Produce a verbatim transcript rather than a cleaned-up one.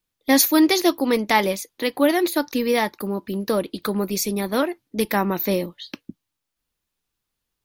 Las fuentes documentales recuerdan su actividad como pintor y como diseñador de camafeos.